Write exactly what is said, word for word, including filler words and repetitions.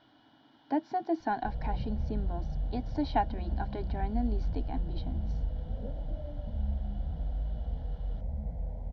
That's not the sound of crashing cymbals, it's the shattering of their journalistic ambitions.